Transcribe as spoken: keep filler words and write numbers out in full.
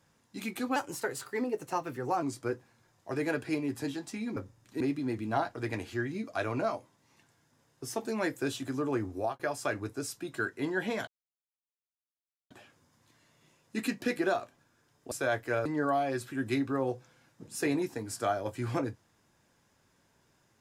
You could go out and start screaming at the top of your lungs, but are they going to pay any attention to you? Maybe, maybe not. Are they going to hear you? I don't know. With something like this, you could literally walk outside with this speaker in your hand. You could pick it up. Like uh, In Your Eyes, Peter Gabriel, Say Anything style if you wanted.